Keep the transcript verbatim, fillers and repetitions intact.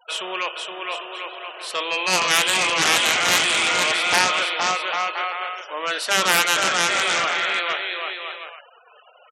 صلى الله عليه وعلى آله وأصحابه ومن سار على نهجه